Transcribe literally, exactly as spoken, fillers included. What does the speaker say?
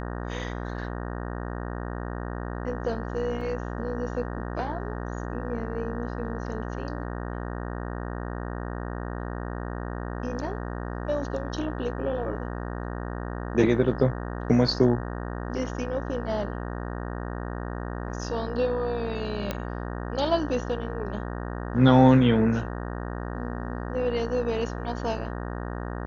Entonces nos desocupamos y ya de ahí nos fuimos al cine. Y nada, me gustó mucho la película, la verdad. ¿De qué trató? ¿Cómo estuvo? Destino Final. Son de... eh, ¿No las has visto ninguna? No, ni una. Deberías de ver, es una saga.